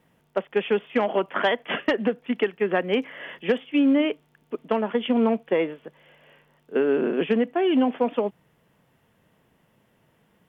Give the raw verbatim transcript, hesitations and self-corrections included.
parce que je suis en retraite depuis quelques années. Je suis née dans la région nantaise. Euh, je n'ai pas eu une enfance